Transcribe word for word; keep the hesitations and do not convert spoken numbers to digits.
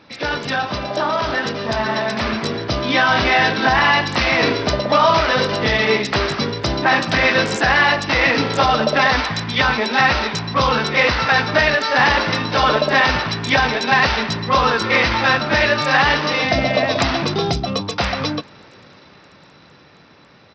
Young Atlantis, roller skate, and made of satin, taller than young Atlantis, roller skate, and made of satin, taller than young Atlantis, roller skate, and made of satin.